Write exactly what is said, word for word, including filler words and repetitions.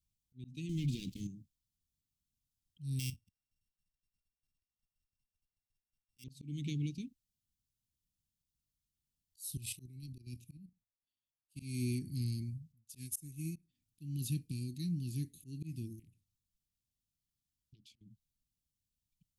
मिलते ही मिट जाता हूँ। हम्म, और शुरू में क्या बोला था? शुरू शुरू में बोला था कि अम, जैसे ही तुम मुझे पाओगे मुझे खो भी दोगे। अच्छा।